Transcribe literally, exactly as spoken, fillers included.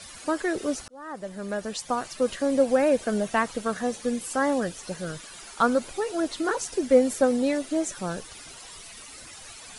Margaret was glad that her mother's thoughts were turned away from the fact of her husband's silence to her on the point which must have been so near his heart.